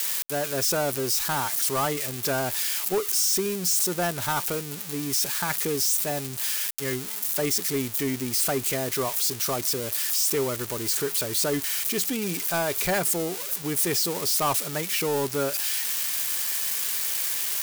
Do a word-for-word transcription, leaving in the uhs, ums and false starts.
their, their servers hacked, right? And uh, what seems to then happen, these hackers then, you know, basically do these fake airdrops and try to steal everybody's crypto. So just be uh, careful with this sort of stuff and make sure that